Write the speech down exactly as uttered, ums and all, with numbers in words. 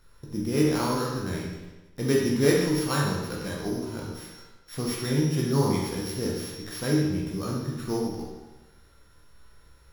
At the gay hour of the night, amid the dreadful silence of that old house, so strange a noise as this excited me to uncontrollable